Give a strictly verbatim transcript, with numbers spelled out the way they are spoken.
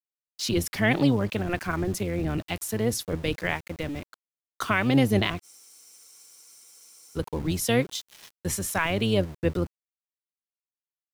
She is currently working on a commentary on Exodus for Baker Academic. Carmen is an active in biblical research, the Society of Biblical